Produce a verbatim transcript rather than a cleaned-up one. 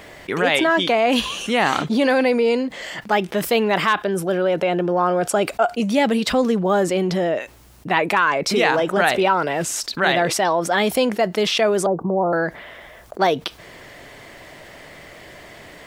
Right. It's not he, gay. Yeah. You know what I mean? Like the thing that happens literally at the end of Mulan where it's like, uh, yeah, but he totally was into that guy too. Yeah, like, let's right. be honest right. with ourselves. And I think that this show is like more like